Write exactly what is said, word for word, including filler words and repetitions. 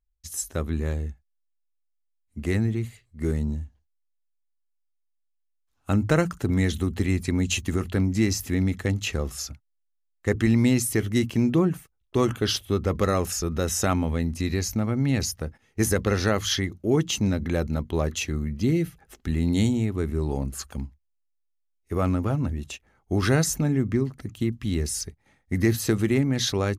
представляя. Генрих Гёйне. Антракт между третьим и четвертым действиями кончался. Капельмейстер Геккендорф только что добрался до самого интересного места, изображавший очень наглядно плач иудеев в пленении вавилонском. Иван Иванович ужасно любил такие пьесы, где все время шла